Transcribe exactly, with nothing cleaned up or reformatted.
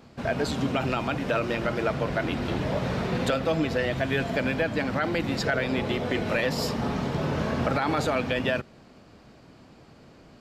Ada sejumlah nama di dalam yang kami laporkan itu. Contoh misalnya kandidat-kandidat yang ramai di sekarang ini di Pilpres. Pertama soal Ganjar